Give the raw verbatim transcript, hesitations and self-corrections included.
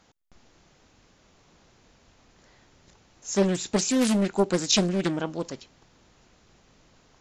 салют спроси у землекопа зачем людям работать